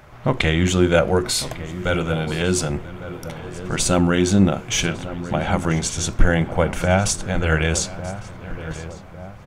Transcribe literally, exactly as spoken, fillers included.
Okay, usually that works better than it is, and for some reason, uh, should my hovering's disappearing quite fast, and there it is.